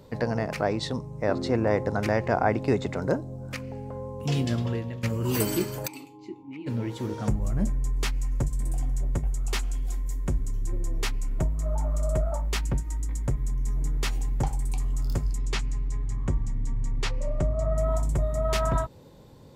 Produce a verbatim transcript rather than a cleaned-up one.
ഇട്ടങ്ങനെ റൈസും ഇറച്ചിയെല്ലാം ആയിട്ട് നല്ലതായിട്ട് അടുക്കി വെച്ചിട്ടുണ്ട്. ഇനി നമ്മൾ ഇതിൻ്റെ മുകളിലേക്ക് നെയ്യ് ഒന്ന് ഒഴിച്ചു കൊടുക്കാൻ പോവാണ്.